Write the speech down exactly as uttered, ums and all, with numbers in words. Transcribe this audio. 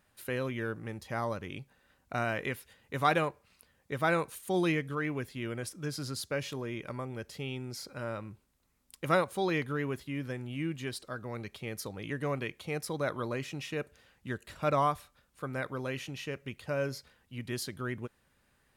failure mentality. Uh, if if I don't if I don't fully agree with you, and this, this is especially among the teens, um, if I don't fully agree with you, then you just are going to cancel me. You're going to cancel that relationship. You're cut off from that relationship because you disagreed with.